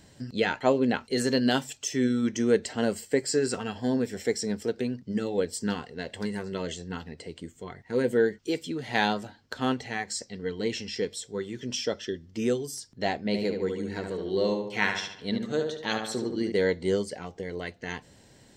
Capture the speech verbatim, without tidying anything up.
Yeah, probably not. Is it enough to do a ton of fixes on a home if you're fixing and flipping? No, it's not. That twenty thousand dollars is not going to take you far. However, if you have contacts and relationships where you can structure deals that make, make it where you have a low cash input, absolutely there are deals out there like that.